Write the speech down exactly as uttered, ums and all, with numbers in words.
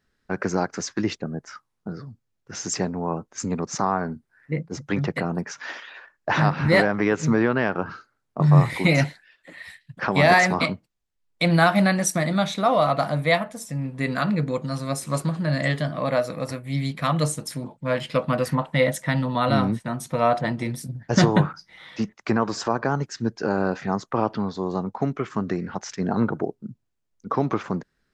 halt gesagt, was will ich damit? Also, das ist ja nur, das sind ja nur Zahlen. Ja, Das bringt ja gar nichts. Ja, wer, wären wir jetzt Millionäre. Aber gut, ja, kann man ja, nichts im, machen. im Nachhinein ist man immer schlauer, aber wer hat das denn denen angeboten? Also was, was machen deine Eltern oder so? Also wie, wie kam das dazu? Weil ich glaube mal, das macht ja jetzt kein normaler Mhm. Finanzberater in dem Sinn. Also, die, genau, das war gar nichts mit äh, Finanzberatung oder so, sondern ein Kumpel von denen hat es denen angeboten. Ein Kumpel von